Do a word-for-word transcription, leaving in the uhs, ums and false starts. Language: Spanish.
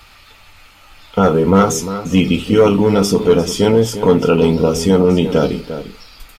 Además, dirigió algunas operaciones contra la invasión unitaria.